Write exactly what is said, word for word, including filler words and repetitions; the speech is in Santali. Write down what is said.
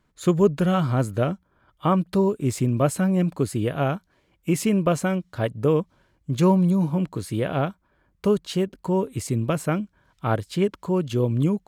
ᱥᱩᱵᱷᱚᱫᱽᱫᱨᱟ ᱦᱟᱸᱥᱫᱟ ᱟᱢ ᱛᱚ ᱤᱥᱤᱱ ᱵᱟᱥᱟᱝ ᱮᱢ ᱠᱩᱥᱤᱭᱟᱜᱼᱟ, ᱤᱥᱤᱱ ᱵᱟᱥᱟᱝ ᱠᱷᱟᱡ ᱫᱚ ᱡᱚᱢ ᱧᱩ ᱦᱚᱸᱢ ᱠᱩᱥᱤᱭᱟᱜᱼᱟ ᱾ ᱛᱚ ᱪᱮᱫ ᱠᱚ ᱤᱥᱤᱱ ᱵᱟᱥᱟᱝ ᱟᱨ ᱪᱮᱫ ᱠᱚ ᱡᱚᱢ ᱧᱩ